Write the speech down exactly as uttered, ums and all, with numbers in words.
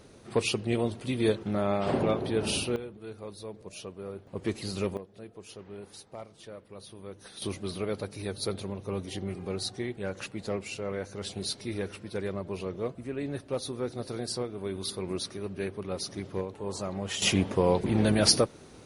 Potrzeb niewątpliwie na plan pierwszy wychodzą potrzeby opieki zdrowotnej, potrzeby wsparcia placówek służby zdrowia, takich jak Centrum Onkologii Ziemi Lubelskiej, jak Szpital przy Alejach Kraśnickich, jak Szpital Jana Bożego i wiele innych placówek na terenie całego województwa lubelskiego, od Białej Podlaskiej po, po Zamość i po inne miasta.